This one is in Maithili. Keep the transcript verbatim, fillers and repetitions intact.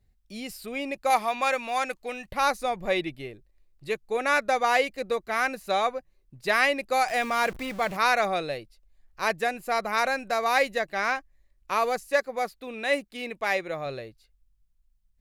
ई सुनि कऽ हमर मन कुण्ठासँ भरि गेल जे कोना दवाइक दोकानसब जानि कऽ एमआरपी बढ़ा रहल अछि आ जनसाधारण दवाइ जकाँ आवश्यक वस्तु नहि कीनि पाबि रहल अछि।